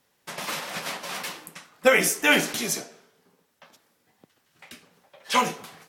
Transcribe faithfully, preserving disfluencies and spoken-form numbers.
There he is. There he is. Cheers. Charlie.